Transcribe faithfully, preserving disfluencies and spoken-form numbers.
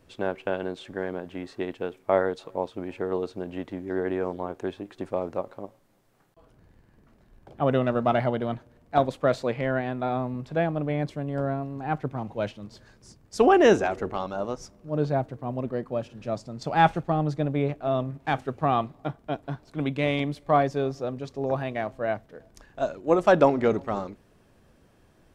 Snapchat and Instagram at G C H S Pirates. Also be sure to listen to G T V Radio and live three sixty-five dot com. How we doing, everybody? How we doing? Elvis Presley here, and um, today I'm going to be answering your um, after prom questions. So when is after prom, Elvis? What is after prom? What a great question, Justin. So after prom is going to be um, after prom. It's going to be games, prizes, um, just a little hangout for after. Uh, what if I don't go to prom?